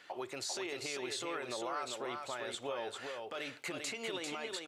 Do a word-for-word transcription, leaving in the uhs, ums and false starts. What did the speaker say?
We can see it here. We saw it in the last replay as well. But he continually makes